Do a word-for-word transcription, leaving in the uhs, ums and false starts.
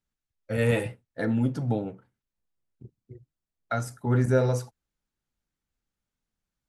É, é muito bom. As cores, elas